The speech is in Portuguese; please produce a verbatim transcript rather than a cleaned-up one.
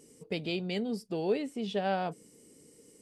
Eu peguei menos dois e já